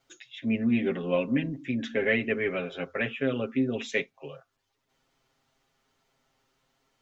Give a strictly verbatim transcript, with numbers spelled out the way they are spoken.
disminuí gradualment fins que gairebé va desaparèixer a la fi del segle.